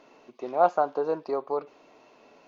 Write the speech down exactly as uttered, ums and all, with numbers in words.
Y tiene bastante sentido por,